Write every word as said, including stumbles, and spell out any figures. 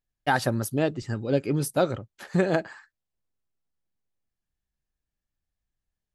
إيه عشان ما سمعتش انا بقول لك ايه مستغرب.